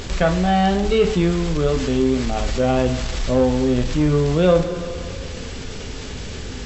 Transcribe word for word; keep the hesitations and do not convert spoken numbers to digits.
Command if you will be my bride. Oh, if you will